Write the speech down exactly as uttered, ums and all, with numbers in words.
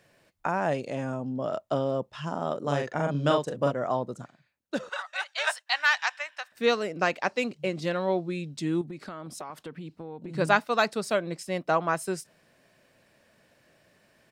I am a a pow like, Like, I'm melted butter all the time. Girl, it- it's and I, I think the feeling like I think in general we do become softer people because Mhm. I feel like to a certain extent though my sister